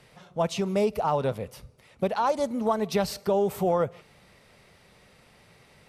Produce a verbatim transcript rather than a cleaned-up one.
what you make out of it. But I didn't want to just go for